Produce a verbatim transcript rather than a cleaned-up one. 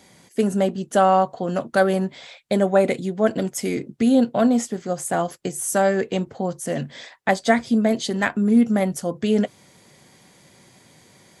things may be dark or not going in a way that you want them to. Being honest with yourself is so important. As Jackie mentioned, that mood mentor, being